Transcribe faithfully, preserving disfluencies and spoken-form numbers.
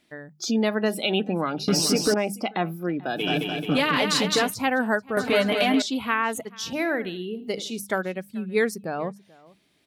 She never does anything wrong. She's super nice to everybody. Yeah, yeah, and she just had her heart broken, and she has a charity that she started a few years ago